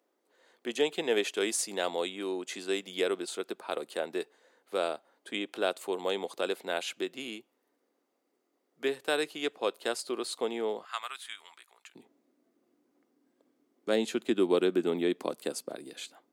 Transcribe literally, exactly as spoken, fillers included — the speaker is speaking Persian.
به جای اینکه نوشته‌های سینمایی و چیزهای دیگر رو به صورت پراکنده و توی پلتفرم‌های مختلف نشر بدی، بهتره که یه پادکست درست کنی و همه رو توی اون بگنجونی. و این شد که دوباره به دنیای پادکست برگشتم.